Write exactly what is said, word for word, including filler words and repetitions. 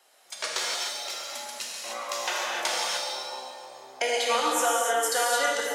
Eight months after it started,